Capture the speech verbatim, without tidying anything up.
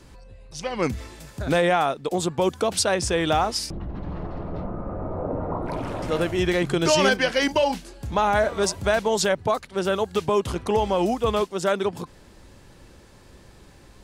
Zwemmen. Nee ja, de, onze boot kapseisde helaas. Dat heeft iedereen kunnen dan zien. Dan heb je geen boot. Maar we, we hebben ons herpakt. We zijn op de boot geklommen. Hoe dan ook, we zijn erop gekomen.